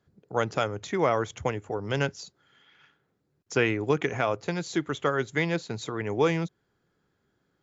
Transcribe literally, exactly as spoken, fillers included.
Runtime of two hours, twenty-four minutes. It's a look at how tennis superstars Venus and Serena Williams